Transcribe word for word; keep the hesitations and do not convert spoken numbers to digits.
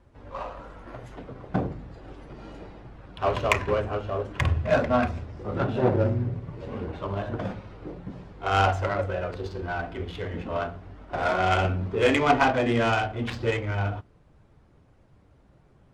How Charlotte, go ahead, how Charlotte? Yeah, nice. Well done, Charlotte. Uh, sorry I was late, I was just in uh, giving Sharon your shot. Um, did anyone have any uh, interesting uh,